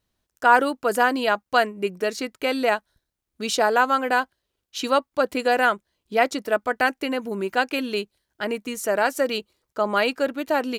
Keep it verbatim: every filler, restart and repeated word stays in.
कारू पझानियाप्पन दिग्दर्शीत केल्ल्या विशाला वांगडा शिवप्पथीगराम ह्या चित्रपटांत तिणें भुमिका केल्ली आनी ती सरासरी कमाई करपी थारली.